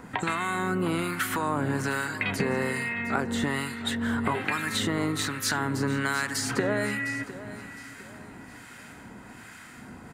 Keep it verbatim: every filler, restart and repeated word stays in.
Longing for the day I change. I wanna change. Sometimes the night is stay.